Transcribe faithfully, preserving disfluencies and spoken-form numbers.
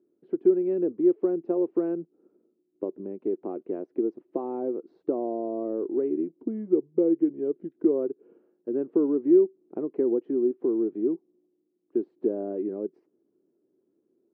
for tuning in, and be a friend, tell a friend about the Man Cave Podcast. Give us a five-star rating, please. I'm begging you if you could. And then for a review, I don't care what you leave for a review. Just, uh, you know, it's